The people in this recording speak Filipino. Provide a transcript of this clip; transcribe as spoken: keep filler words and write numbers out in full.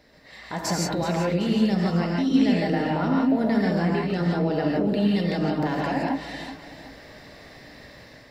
At sanktuaryo rin ng mga iilan na lamang o nanganganib ng mawalang uri ng lamang dagat